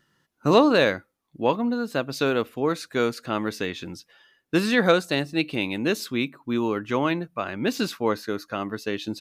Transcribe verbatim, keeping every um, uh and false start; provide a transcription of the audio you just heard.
Hello there. Welcome to this episode of Force Ghost Conversations. This is your host, Anthony King, and this week we are joined by Missus Force Ghost Conversations,